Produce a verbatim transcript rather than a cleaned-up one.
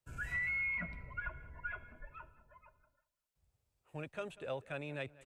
When it comes to elk hunting, I